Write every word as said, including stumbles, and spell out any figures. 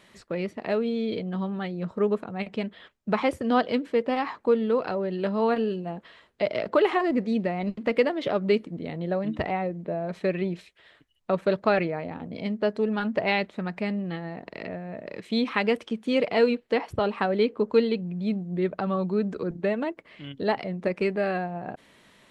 كويسة قوي ان هم يخرجوا في اماكن. بحس ان هو الانفتاح كله او اللي هو ال... آه، كل حاجة جديدة، يعني انت كده مش updated. يعني لو انت قاعد آه، في الريف او في القرية، يعني انت طول ما انت قاعد في مكان آه، آه، فيه حاجات كتير قوي بتحصل حواليك وكل جديد بيبقى موجود قدامك، مم. لا انت كده